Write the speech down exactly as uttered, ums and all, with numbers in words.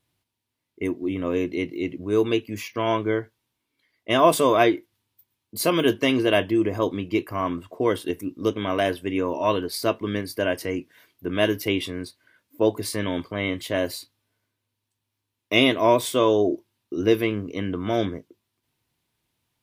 It, you know, it, it, it will make you stronger. And also, I some of the things that I do to help me get calm, of course, if you look at my last video, all of the supplements that I take, the meditations, focusing on playing chess, and also living in the moment.